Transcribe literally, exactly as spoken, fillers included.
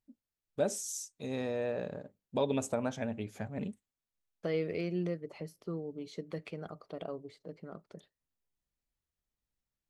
بس آه برضه ما استغناش عن الريف، فاهماني؟ طيب ايه اللي بتحسه بيشدك هنا اكتر او بيشدك هنا اكتر؟